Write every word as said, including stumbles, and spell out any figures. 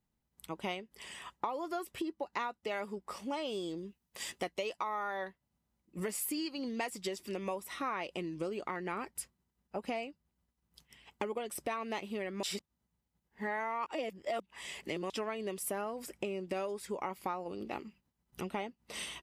Okay? All of those people out there who claim that they are receiving messages from the Most High and really are not. Okay? And we're going to expound that here in a moment. They're destroying themselves and those who are following them. Okay?